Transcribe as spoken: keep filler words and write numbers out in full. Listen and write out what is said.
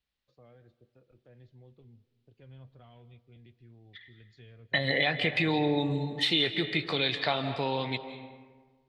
particolare rispetto al tennis, molto, perché ha meno traumi, quindi più, più leggero, più È, è anche più, sì, è più piccolo il campo,